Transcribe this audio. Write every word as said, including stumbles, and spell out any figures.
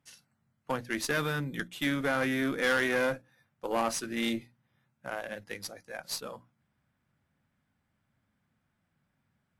point three seven, your Q value, area, velocity, uh, and things like that. So